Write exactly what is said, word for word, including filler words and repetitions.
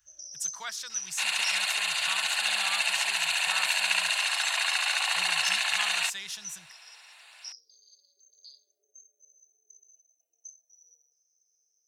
It's a question that we seek to answer in counseling offices and classrooms, over deep conversations and